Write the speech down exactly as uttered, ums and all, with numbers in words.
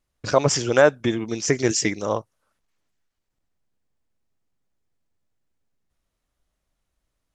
خمس سيزونات ب- من سجن لسجن، اه.